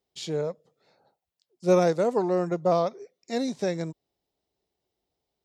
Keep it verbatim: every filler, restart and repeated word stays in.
than I've ever learned about anything in